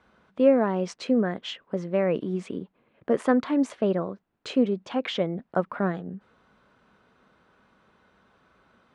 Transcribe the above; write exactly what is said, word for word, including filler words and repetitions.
Theorize too much was very easy, but sometimes fatal to detection of crime.